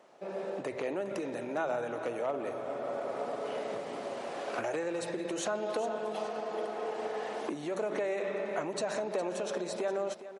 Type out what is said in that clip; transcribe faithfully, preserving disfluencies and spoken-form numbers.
de que no entienden nada de lo que yo hable. Hablaré del Espíritu Santo y yo creo que a mucha gente, a muchos cristianos,